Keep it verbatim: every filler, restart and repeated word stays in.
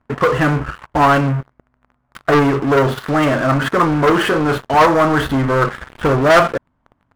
to put him on a little slant. And I'm just going to motion this R one receiver to the left.